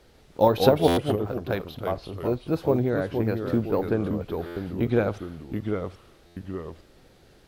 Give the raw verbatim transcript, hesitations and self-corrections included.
Or, or several, several different types of buses. This, this one here this actually one has two built into it. You could have, you could have, you could have.